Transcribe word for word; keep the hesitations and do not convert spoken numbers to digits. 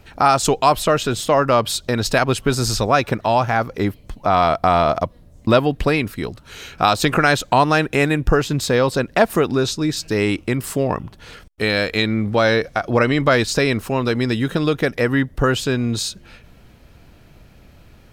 Uh, so upstarts and startups and established businesses alike can all have a, uh, uh, a level playing field. Uh, synchronize online and in-person sales and effortlessly stay informed. Uh, in what, what I mean by stay informed, I mean that you can look at every person's